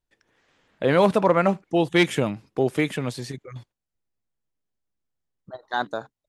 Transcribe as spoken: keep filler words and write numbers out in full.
A mí me gusta por lo menos Pulp Fiction. Pulp Fiction, no sé si... Me encanta.